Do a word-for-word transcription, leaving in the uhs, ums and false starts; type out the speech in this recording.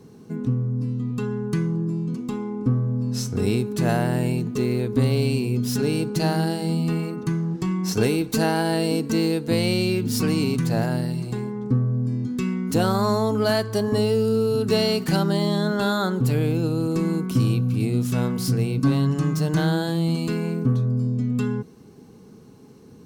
Sleep tight, dear babe, sleep tight. Sleep tight, dear babe, sleep tight. Don't let the new day coming on through keep you from sleeping tonight.